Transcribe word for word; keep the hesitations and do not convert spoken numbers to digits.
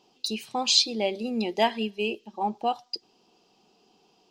qui franchit la ligne d'arrivée remporte